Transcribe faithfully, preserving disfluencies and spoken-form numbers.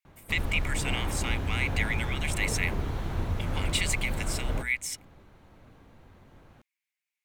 fifty percent off site-wide during their Mother's Day sale. A watch is a gift that celebrates